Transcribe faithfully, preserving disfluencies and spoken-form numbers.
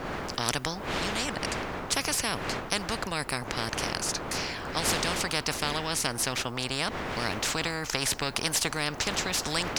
Audible, you name it. Check us out and bookmark our podcast. Also, don't forget to follow us on social media. We're on Twitter, Facebook, Instagram, Pinterest, LinkedIn.